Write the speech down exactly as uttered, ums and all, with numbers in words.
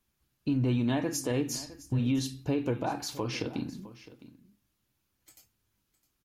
In the United States, we use paperbacks for shopping.